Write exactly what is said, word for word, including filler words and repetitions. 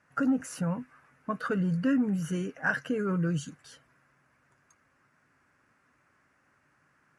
Connexion entre les deux musées archéologiques.